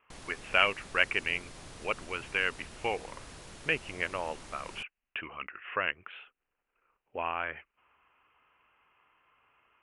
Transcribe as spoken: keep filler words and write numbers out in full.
without reckoning what was there before, making in all about two hundred francs. Why,